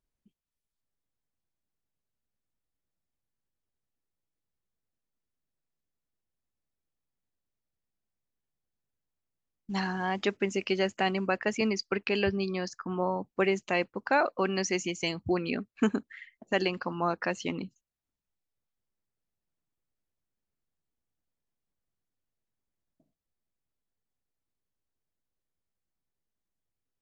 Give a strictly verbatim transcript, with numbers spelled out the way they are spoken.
Nada, yo pensé que ya están en vacaciones porque los niños como por esta época, o no sé si es en junio, salen como vacaciones.